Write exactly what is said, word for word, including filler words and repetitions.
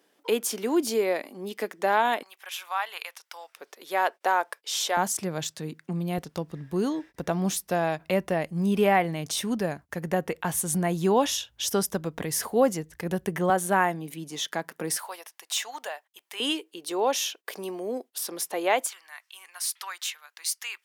Эти люди никогда не проживали этот опыт. Я так счастлива, что у меня этот опыт был, потому что это нереальное чудо, когда ты осознаешь, что с тобой происходит, когда ты глазами видишь, как происходит это чудо, и ты идешь к нему самостоятельно и настойчиво. То есть ты